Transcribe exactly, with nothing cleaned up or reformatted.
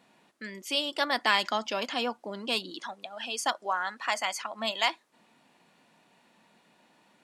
唔知今日大角咀體育館嘅兒童遊戲室玩派晒籌未呢？